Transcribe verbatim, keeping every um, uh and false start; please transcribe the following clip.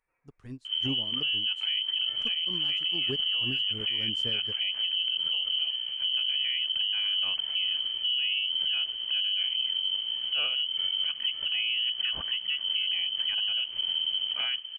The prince drew on the boots, took the magical whip from his girdle, and said,